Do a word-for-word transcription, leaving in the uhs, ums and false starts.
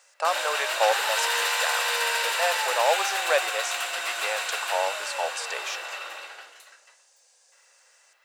Tom noted all the messages down, and then, when all was in readiness, he began to call his home station.